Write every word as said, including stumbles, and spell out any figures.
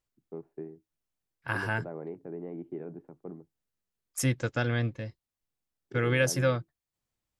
Entonces, como Ajá, protagonista tenía que girar de esa forma. sí, totalmente. Pero Pero hubiera igual, sido,